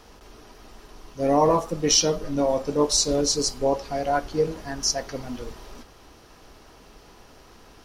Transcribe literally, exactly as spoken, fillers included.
The role of the bishop in the Orthodox Church is both hierarchical and sacramental.